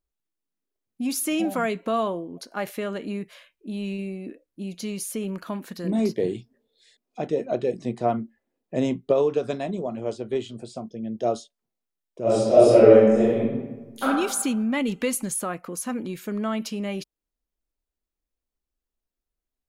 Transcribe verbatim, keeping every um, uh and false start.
You seem yeah. very bold. I feel that you you you do seem confident. Maybe. I don't I don't think I'm any bolder than anyone who has a vision for something and does does, does their own thing. I mean, you've seen many business cycles, haven't you, from nineteen eighty